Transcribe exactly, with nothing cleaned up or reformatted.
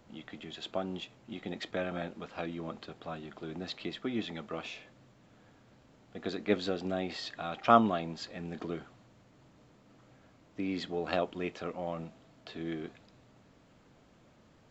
You could use a sponge. You can experiment with how you want to apply your glue. In this case we're using a brush because it gives us nice uh, tram lines in the glue. These will help later on to